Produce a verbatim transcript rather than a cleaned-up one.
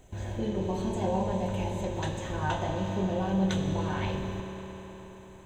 คือหนูก็เข้าใจว่ามันจะแคสเสร็จตอนเช้าแต่นี่คือมันล่ามาถึงบ่าย